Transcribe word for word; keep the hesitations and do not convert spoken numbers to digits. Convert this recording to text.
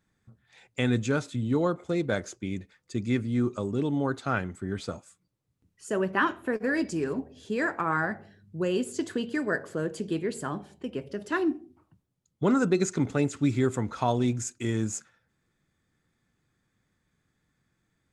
and adjust your playback speed to give you a little more time for yourself. So without further ado, here are ways to tweak your workflow to give yourself the gift of time. One of the biggest complaints we hear from colleagues is